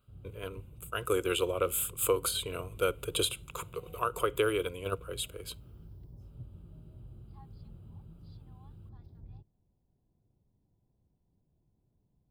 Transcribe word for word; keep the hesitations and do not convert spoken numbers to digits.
And frankly, there's a lot of folks, you know, that, that just aren't quite there yet in the enterprise space.